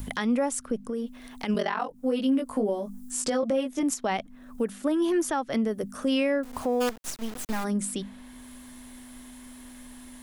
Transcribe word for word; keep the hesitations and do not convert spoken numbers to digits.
undressed quickly, and without waiting to cool, still bathed in sweat, would fling himself into the clear, cold, sweet-smelling sea.